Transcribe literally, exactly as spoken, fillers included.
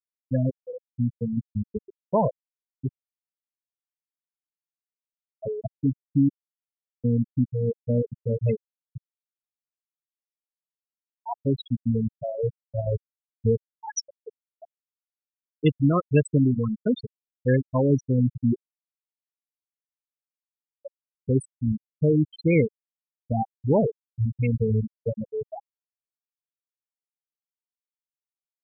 Now, information to the part. I like to and people say, hey, apples should be inspired by this aspect of the part. It's not just going to be one person. There's always going to be a person who co-shares that role in handling some of those